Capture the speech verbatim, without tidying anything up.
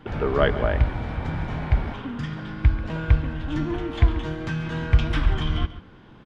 the right way.